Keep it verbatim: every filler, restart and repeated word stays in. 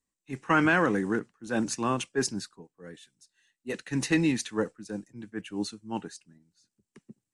He primarily represents large business corporations, yet continues to represent individuals of modest means.